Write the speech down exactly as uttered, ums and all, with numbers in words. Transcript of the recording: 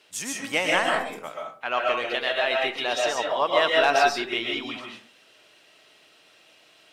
du bien-être. Alors que le Canada a été classé en première place des pays où il